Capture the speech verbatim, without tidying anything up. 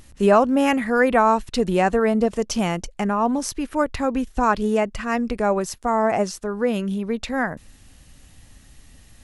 The old man hurried off to the other end of the tent, and almost before Toby thought he had time to go as far as the ring, he returned.